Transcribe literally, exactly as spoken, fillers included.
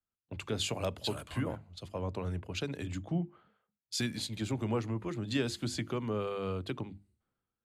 En tout cas, sur la prod sur pure. Ça fera vingt ans l'année prochaine. Et du coup, c'est, c'est une question que moi, je me pose. Je me dis, est-ce que c'est comme, euh, tu sais, comme